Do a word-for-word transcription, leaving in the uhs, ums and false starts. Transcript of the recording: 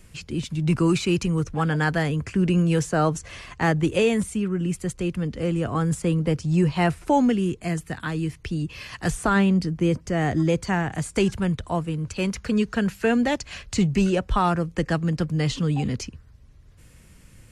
negotiating with one another, including yourselves. Uh, the A N C released a statement earlier on saying that you have formally, as the I F P, assigned that uh, letter, a statement of intent. Can you confirm that to be a part of the Government of National Unity?